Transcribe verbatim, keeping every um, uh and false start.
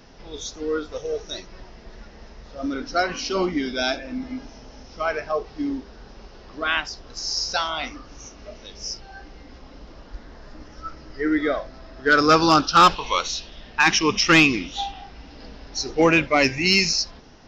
full of stores, the whole thing. So I'm going to try to show you that and, and try to help you grasp the size of this. Here we go. We got a level on top of us. Actual trains supported by these